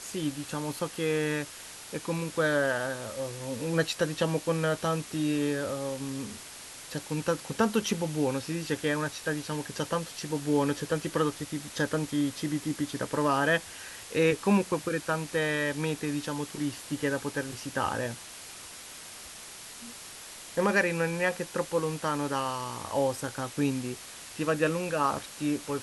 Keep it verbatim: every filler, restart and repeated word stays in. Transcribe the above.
Sì, diciamo, so che è comunque eh, una città, diciamo, con tanti, ehm, cioè con, ta- con tanto cibo buono. Si dice che è una città, diciamo, che c'ha tanto cibo buono, c'è tanti prodotti tipici, c'è tanti cibi tipici da provare e comunque pure tante mete, diciamo, turistiche da poter visitare. E magari non è neanche troppo lontano da Osaka, quindi ti va di allungarti, poi